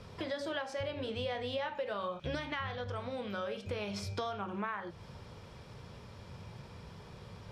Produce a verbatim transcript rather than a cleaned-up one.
Que yo suelo hacer en mi día a día, pero no es nada del otro mundo, ¿viste? Es todo normal.